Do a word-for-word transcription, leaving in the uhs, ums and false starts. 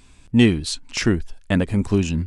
News, truth, and a conclusion.